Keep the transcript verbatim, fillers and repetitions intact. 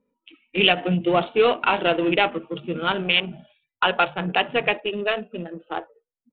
i la puntuació es reduirà proporcionalment al percentatge que tinguen finançat.